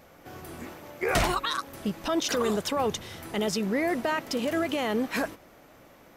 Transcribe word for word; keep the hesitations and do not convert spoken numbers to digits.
He punched her in the throat, and as he reared back to hit her again...